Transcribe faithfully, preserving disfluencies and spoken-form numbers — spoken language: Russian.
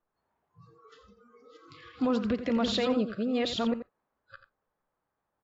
Может быть, ты мошенник? Конечно.